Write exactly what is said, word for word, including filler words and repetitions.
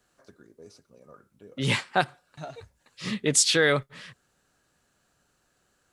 degree basically in order to do it. Yeah, it's true.